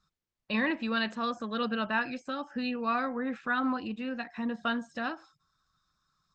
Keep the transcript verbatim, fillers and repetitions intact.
Aaron, if you want to tell us a little bit about yourself, who you are, where you're from, what you do, that kind of fun stuff.